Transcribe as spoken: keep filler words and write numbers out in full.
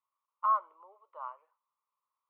anmodar